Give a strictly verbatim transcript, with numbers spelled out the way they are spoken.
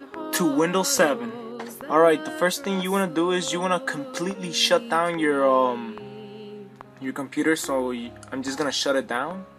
to Windows seven. Alright, the first thing you want to do is you want to completely shut down your um your computer. So you, I'm just gonna shut it down.